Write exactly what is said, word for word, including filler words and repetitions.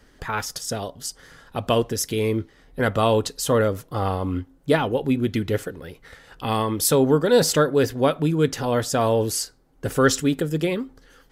past selves about this game and about sort of, um, yeah, what we would do differently. Um, so we're going to start with what we would tell ourselves the first week of the game,